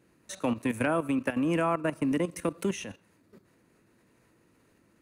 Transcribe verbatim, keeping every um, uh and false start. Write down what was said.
Komt uw vrouw vindt dat niet raar dat je direct gaat douchen?